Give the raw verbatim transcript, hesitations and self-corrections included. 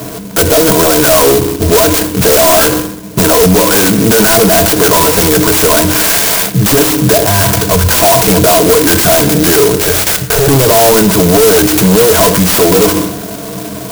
Putting it all into words can really help you solidify